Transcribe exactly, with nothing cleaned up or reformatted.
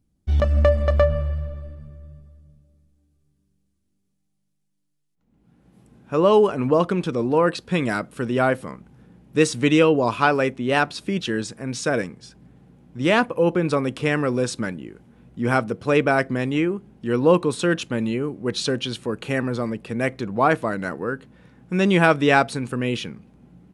Hello and welcome to the Lorix Ping app for the iPhone. This video will highlight the app's features and settings. The app opens on the camera list menu. You have the playback menu, your local search menu, which searches for cameras on the connected Wi-Fi network, and then you have the app's information.